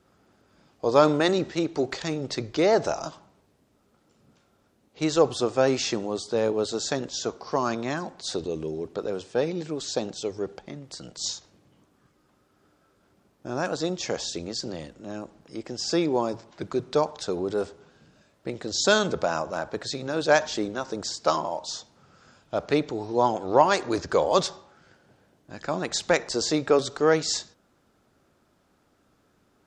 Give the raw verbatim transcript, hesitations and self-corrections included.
Although many people came together, his observation was there was a sense of crying out to the Lord, but there was very little sense of repentance. Now that was interesting, isn't it? Now you can see why the good doctor would have been concerned about that, because he knows actually nothing starts. Uh, people who aren't right with God, they can't expect to see God's grace.